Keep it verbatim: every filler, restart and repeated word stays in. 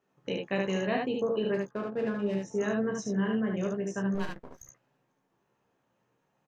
eh, catedrático y rector de la Universidad Nacional Mayor de San Marcos.